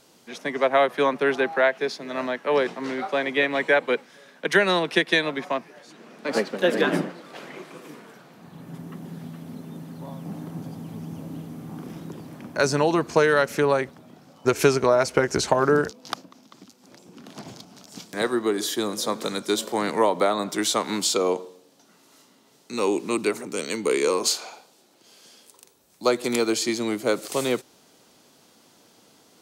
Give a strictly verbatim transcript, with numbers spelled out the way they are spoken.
Just think about how I feel on Thursday practice, and then I'm like, oh, wait, I'm going to be playing a game like that, but adrenaline will kick in. It'll be fun. Thanks, Thanks man. Thanks, guys. As an older player, I feel like the physical aspect is harder. Everybody's feeling something at this point. We're all battling through something, so no, no different than anybody else. Like any other season, we've had plenty of